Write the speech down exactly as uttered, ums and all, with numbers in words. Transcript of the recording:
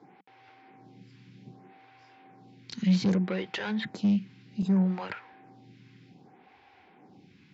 азербайджанский юмор